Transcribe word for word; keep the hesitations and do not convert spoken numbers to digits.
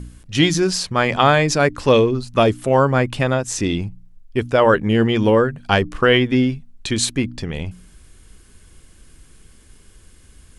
Jesus, my eyes I close, thy form I cannot see. If thou art near me, Lord, I pray thee to speak to me.